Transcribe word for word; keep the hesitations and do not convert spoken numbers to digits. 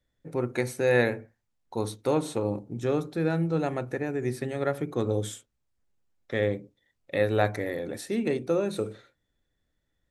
¿Por qué ser costoso? Yo estoy dando la materia de diseño gráfico dos, que es la que le sigue y todo eso.